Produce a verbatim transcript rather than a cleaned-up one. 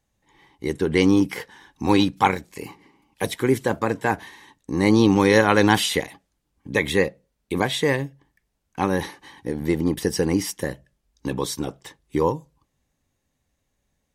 Je to deník mojí party. Ačkoliv ta parta není moje, ale naše. Takže i vaše, ale vy v ní přece nejste. Nebo snad jo?